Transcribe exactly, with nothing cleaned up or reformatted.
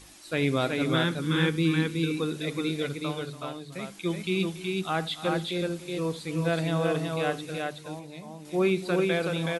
सही बात है। मैं मैं भी बिल्कुल एग्री करता हूँ इस बात से, क्योंकि आजकल के जो सिंगर हैं और उनके आजकल आजकल कोई सर पैर नहीं